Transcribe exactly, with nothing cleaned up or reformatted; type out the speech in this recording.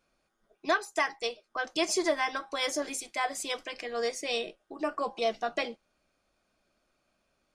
No obstante, cualquier ciudadano puede solicitar siempre que lo desee una copia en papel.